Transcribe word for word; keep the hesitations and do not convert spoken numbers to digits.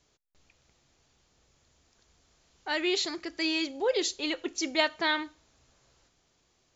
а вишенка ты есть будешь или у тебя там